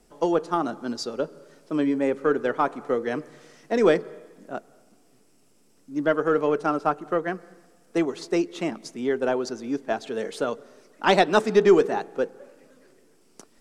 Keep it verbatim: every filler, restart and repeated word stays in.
Owatonna, Minnesota. Some of you may have heard of their hockey program. Anyway, uh, you've ever heard of Owatonna's hockey program? They were state champs the year that I was as a youth pastor there, so I had nothing to do with that. But